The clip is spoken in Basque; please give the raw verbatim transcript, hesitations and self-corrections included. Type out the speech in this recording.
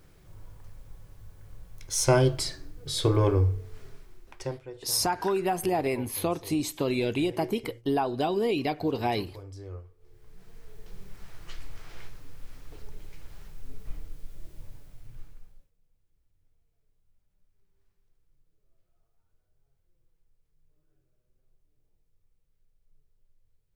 Site Sololo. Sako idazlearen zortzi historio horietatik lau daude irakurgai.